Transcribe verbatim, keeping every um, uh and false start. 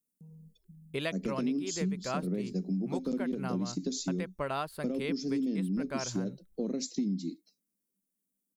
ਇਲੈਕਟ੍ਰੋਨਿਕੀ ਦੇ ਵਿਕਾਸ ਦੀ ਮੁੱਖ ਘਟਨਾਵਾਂ ਅਤੇ ਪੜਾਅ ਸੰਖੇਪ ਵਿੱਚ ਇਸ ਪ੍ਰਕਾਰ ਹਨ।